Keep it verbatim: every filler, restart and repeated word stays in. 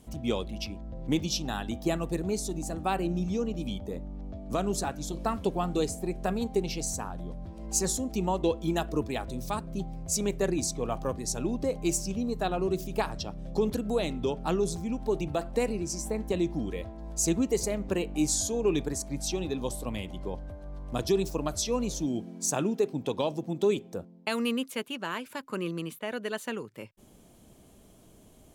Antibiotici, medicinali che hanno permesso di salvare milioni di vite. Vanno usati soltanto quando è strettamente necessario. Se assunti in modo inappropriato, infatti, si mette a rischio la propria salute e si limita la loro efficacia, contribuendo allo sviluppo di batteri resistenti alle cure. Seguite sempre e solo le prescrizioni del vostro medico. Maggiori informazioni su salute punto gov punto it. È un'iniziativa AIFA con il Ministero della Salute.